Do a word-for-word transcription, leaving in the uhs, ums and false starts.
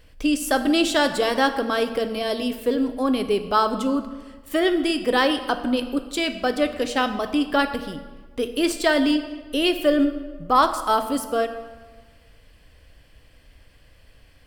थी सभनें शा जैदा कमाई करने आह्‌ली फिल्म होने दे बावजूद, फिल्म दी ग्राही अपने उच्चे बजट कशा मती घट्ट ही ते इस चाल्ली एह् फिल्म बाक्स आफिस पर